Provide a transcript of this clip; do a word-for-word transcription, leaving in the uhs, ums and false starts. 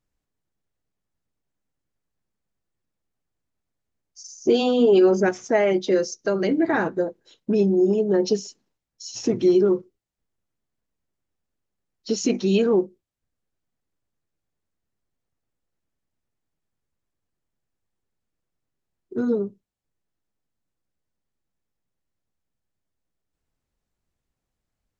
Sim, os assédios, tô lembrada. Menina, te, te seguiram, te seguiram. Hum,